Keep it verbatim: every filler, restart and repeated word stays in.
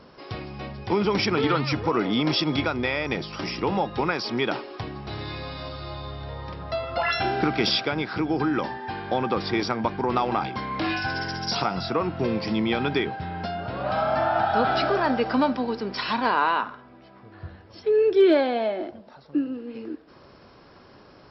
은송 씨는 이런 쥐포를 임신 기간 내내 수시로 먹곤 했습니다. 그렇게 시간이 흐르고 흘러 어느덧 세상 밖으로 나온 아이. 사랑스러운 공주님이었는데요. 너 피곤한데 그만 보고 좀 자라. 신기해. 음.